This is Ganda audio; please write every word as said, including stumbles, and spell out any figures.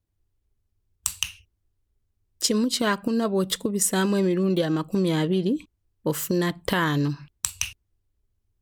Kimu kyakuna bw'okikubisaamu emirundi amakumi abiri ofuna ttaano.